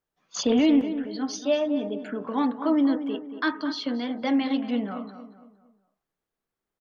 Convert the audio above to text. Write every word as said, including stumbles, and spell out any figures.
C'est l'une des plus anciennes et des plus grandes communautés intentionnelles d'Amérique du Nord.